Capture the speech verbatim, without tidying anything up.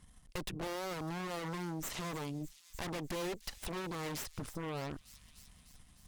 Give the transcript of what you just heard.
It bore a New Orleans heading and a date three days before.